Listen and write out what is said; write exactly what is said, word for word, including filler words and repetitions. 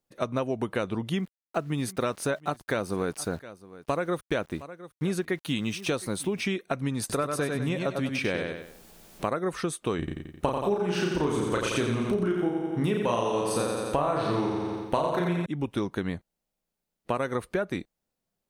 одного быка другим, администрация отказывается. Параграф пятый. Ни за какие несчастные случаи администрация не отвечает. Параграф шестой. Покорнейше просит почтенную публику не баловаться пажу, палками и бутылками. Параграф пятый.